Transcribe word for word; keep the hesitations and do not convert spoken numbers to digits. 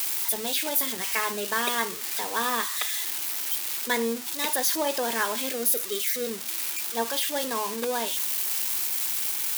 จะไม่ช่วยสถานการณ์ในบ้านแต่ว่ามันน่าจะช่วยตัวเราให้รู้สึกดีขึ้นแล้วก็ช่วยน้องด้วย